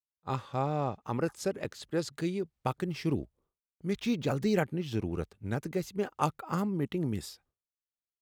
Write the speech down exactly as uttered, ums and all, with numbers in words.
آہا! امرتسر ایکسپریس گیہ پکن شروع ۔ مےٚ چھ یہ جلدی رٹنٕچ ضٔروٗرت نتہٕ گژھِ مےٚ اکھ اہم میٹنگ مس۔